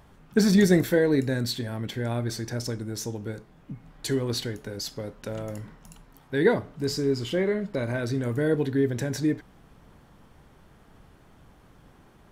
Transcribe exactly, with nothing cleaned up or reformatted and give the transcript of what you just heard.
This is using fairly dense geometry. Obviously tessellated this a little bit to illustrate this, but uh, there you go. This is a shader that has, you know, variable degree of intensity.